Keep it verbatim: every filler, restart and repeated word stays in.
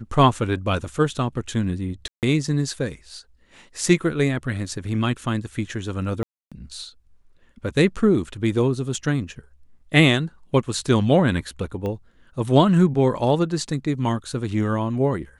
profited by the first opportunity to gaze in his face, secretly apprehensive he might find the features of another acquaintance. But they proved to be those of a stranger, and, what was still more inexplicable, of one who bore all the distinctive marks of a Huron warrior.